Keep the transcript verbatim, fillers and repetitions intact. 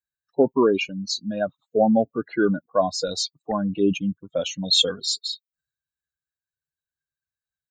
corporations may have a formal procurement process before engaging professional services.